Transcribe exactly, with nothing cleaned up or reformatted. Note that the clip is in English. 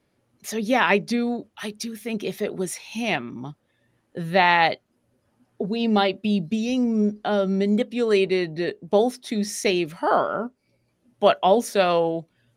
So, yeah, I do I do think if it was him, that we might be being, uh, manipulated both to save her, but also